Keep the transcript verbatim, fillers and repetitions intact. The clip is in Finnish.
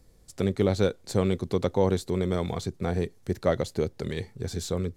Sitten niin kyllä se, se on, niin kuin, tuota, kohdistuu nimenomaan sit näihin pitkäaikaistyöttömiin. Ja siis se on niin